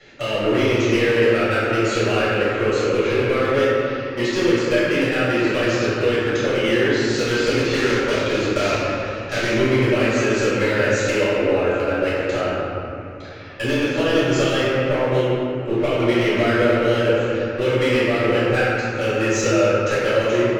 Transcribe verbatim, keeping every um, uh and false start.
Um, marine engineering about how things survive in a corrosive ocean environment, you're still expecting to have these devices deployed for twenty years, so there's some material questions about having moving devices of marinette steel on the water for that length of time. And then the final design problem will probably be the environmental one of what would be the environmental impact of this uh, technology.